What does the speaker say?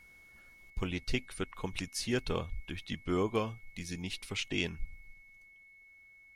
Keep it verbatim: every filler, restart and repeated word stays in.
Politik wird komplizierter durch die Bürger, die sie nicht verstehen.